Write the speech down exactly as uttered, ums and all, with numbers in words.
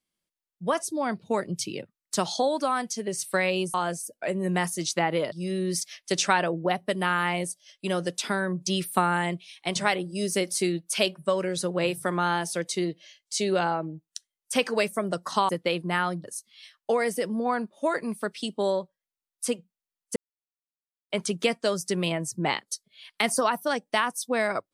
What's more important to you? To hold on to this phrase and the message that is used to try to weaponize, you know, the term defund and try to use it to take voters away from us or to, to, um, take away from the cause that they've now used? Or is it more important for people to, to, and to get those demands met? And so I feel like that's where